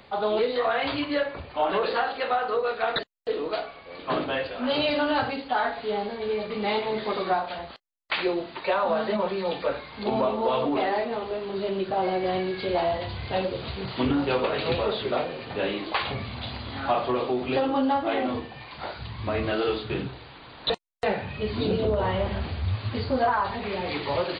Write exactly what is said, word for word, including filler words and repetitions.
ये जो आएंगी जब दो साल के बाद होगा काम होगा। नहीं इन्होंने अभी स्टार्ट किया है ना, ये अभी नए नए फोटोग्राफर है। ये क्या आवाजें हो रही है ऊपर? वो कह रहा है कि मुझे निकाला गया नीचे लाया है। मुन्ना जब आएगी पास जाइए आप थोड़ा फूक ले भाई, नजर उस पर इसलिए वो आया, इसको जरा आगे दिया। बहुत